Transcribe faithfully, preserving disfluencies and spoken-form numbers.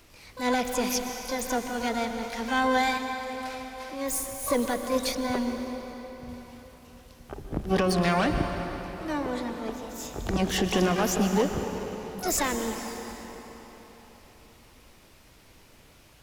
Na lekcjach często opowiadają na kawały, jest sympatycznym. Wyrozumiałe? No, można powiedzieć. Nie krzyczy na was nigdy? Czasami.